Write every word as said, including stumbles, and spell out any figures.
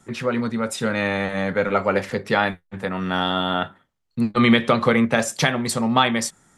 principale motivazione per la quale effettivamente non, non mi metto ancora in testa, cioè non mi sono mai messo